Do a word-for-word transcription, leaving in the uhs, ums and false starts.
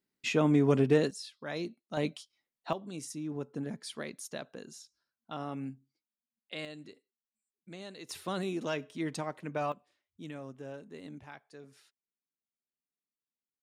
show me what it is, right? Like, help me see what the next right step is. Um, and man, it's funny, like you're talking about, you know, the, the impact of